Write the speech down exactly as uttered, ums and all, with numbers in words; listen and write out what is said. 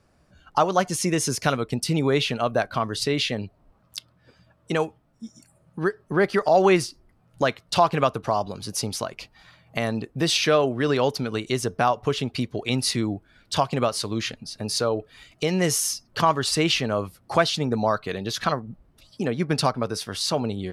I would like to see this as kind of a continuation of that conversation. You know, Rick, you're always like talking about the problems, it seems like. And this show really ultimately is about pushing people into talking about solutions. And so in this conversation of questioning the market and just kind of, you know, you've been talking about this for so many years.